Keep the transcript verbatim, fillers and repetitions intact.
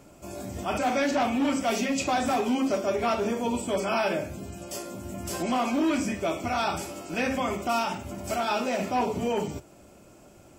Através da música a gente faz a luta, tá ligado? Revolucionária. Uma música pra levantar, pra alertar o povo.